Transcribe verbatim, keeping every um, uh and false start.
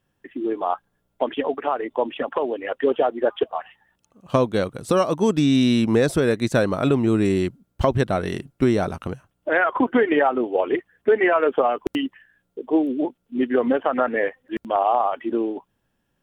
အစည်းအဝေးမှာကော်မရှင်ဥက္ကဋ္ဌတွေကော်မရှင်အဖွဲ့ဝင်တွေကပြောကြားပြီးသားဖြစ်ပါတယ်ဟုတ်ကဲ့ဟုတ်ကဲ့ဆိုတော့အခုဒီမဲဆွဲတဲ့ကိစ္စတွေမှာအဲ့လိုမျိုးတွေဖောက်ဖျက်တာတွေတွေ့ရလားခင်ဗျအဲအခုတွေ့နေရလို့ပေါ့လေတွေ့နေရလို့ဆိုတာအခုအခုနေပြီးတော့မဲဆန္ဒနယ်ဒီမှာဒီလို